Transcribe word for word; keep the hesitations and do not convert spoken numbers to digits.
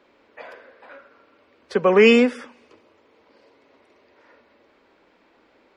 to believe